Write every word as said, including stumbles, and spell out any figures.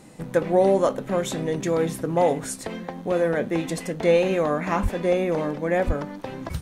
the role that the person enjoys the most, whether it be just a day or half a day or whatever.